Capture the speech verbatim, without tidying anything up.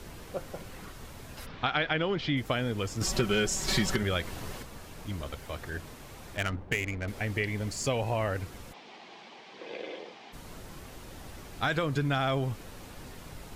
I, I know when she finally listens to this, she's gonna be like, you motherfucker. And I'm baiting them. I'm baiting them so hard. I don't deny